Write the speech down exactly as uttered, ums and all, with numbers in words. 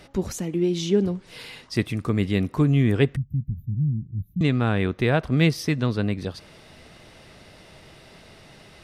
pour saluer Giono. C'est une comédienne connue et réputée pour ses rôles au cinéma et au théâtre, mais c'est dans un exercice